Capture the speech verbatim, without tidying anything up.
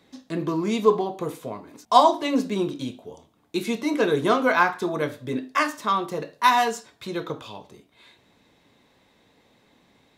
and believable performance. All things being equal, if you think that a younger actor would have been as talented as Peter Capaldi,